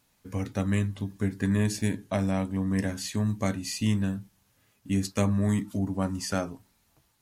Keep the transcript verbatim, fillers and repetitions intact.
El departamento pertenece a la aglomeración parisina y está muy urbanizado.